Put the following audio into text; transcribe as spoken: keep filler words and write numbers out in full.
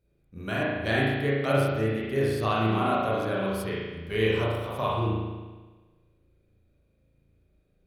میں بینک کے قرض دینے کے ظالمانہ طرز عمل سے بے حد خفا ہوں۔